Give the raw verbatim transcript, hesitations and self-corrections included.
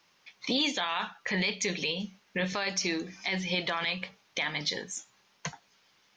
These are collectively referred to as hedonic damages.